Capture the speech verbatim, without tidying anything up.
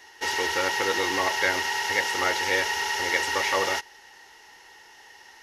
Just to put a little mark down against the motor here and against the brush holder.